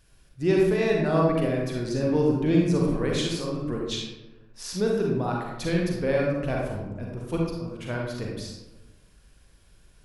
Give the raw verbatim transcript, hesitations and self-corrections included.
The affair now began to resemble the doings of Horatius on the bridge. Smith and Mike turned to bay on the platform at the foot of the tram steps.